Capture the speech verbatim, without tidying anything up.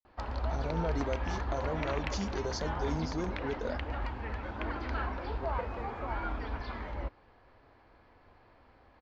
Arraunlari bati arrauna hautsi eta salto egin zuen uretara.